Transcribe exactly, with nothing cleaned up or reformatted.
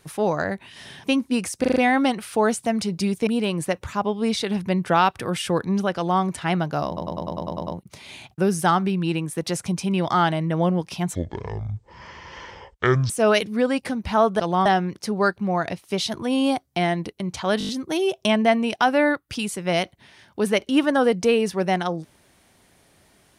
before. I think the experiment forced them to do th- meetings that probably should have been dropped or shortened like a long time ago. Those zombie meetings that just continue on and no one will cancel them. And so it really compelled them to work more efficiently and intelligently. And then the other piece of it was that even though the days were then a